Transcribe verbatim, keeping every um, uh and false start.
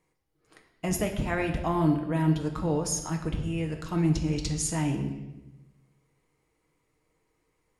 As they carried on round the course, I could hear the commentator saying,